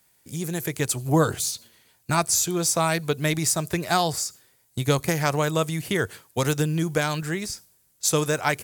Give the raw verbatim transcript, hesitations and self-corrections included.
even if it gets worse. Not suicide, but maybe something else. You go, okay, how do I love you here? What are the new boundaries so that I